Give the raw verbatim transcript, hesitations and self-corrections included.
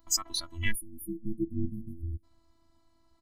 Satu-satunya.